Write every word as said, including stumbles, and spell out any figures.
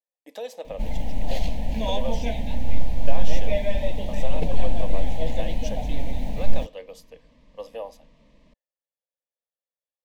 I to jest naprawdę ciężki temat, no, ponieważ da się zaargumentować za i przeciw dla każdego z tych rozwiązań.